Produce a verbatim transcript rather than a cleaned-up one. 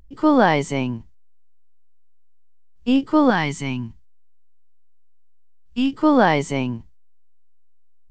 equalizing, equalizing, equalizing.